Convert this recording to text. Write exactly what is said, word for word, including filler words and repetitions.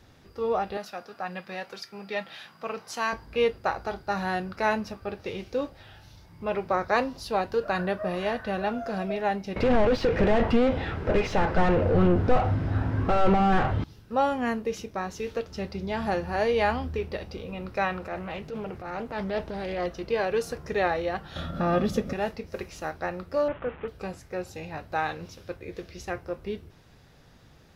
itu ada suatu tanda bahaya, terus kemudian perut sakit tak tertahankan seperti itu merupakan suatu tanda bahaya dalam kehamilan. Jadi harus segera diperiksakan untuk e, meng mengantisipasi terjadinya hal-hal yang tidak diinginkan, karena itu merupakan tanda bahaya. Jadi harus segera ya, harus segera diperiksakan ke petugas kesehatan. Seperti itu, bisa ke